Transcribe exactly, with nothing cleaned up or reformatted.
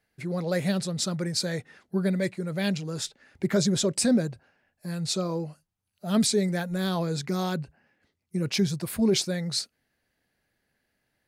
If you want to lay hands on somebody and say, we're going to make you an evangelist, because he was so timid. And so I'm seeing that now as God, you know, chooses the foolish things